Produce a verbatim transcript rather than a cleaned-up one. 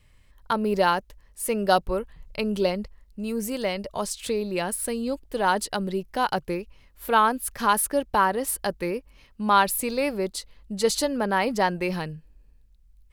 ਅਮੀਰਾਤ, Singapore, England, New Zealand, Australia, ਸੰਯੁਕਤ ਰਾਜ America ਅਤੇ France ਖ਼ਾਸਕਰ ਪੈਰਿਸ ਅਤੇ ਮਾਰਸੀਲੇ ਵਿੱਚ ਜਸ਼ਨ ਮਨਾਏ ਜਾਂਦੇ ਹਨ।